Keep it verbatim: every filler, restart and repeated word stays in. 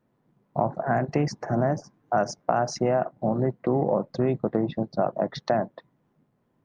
Of Antisthenes' Aspasia only two or three quotations are extant.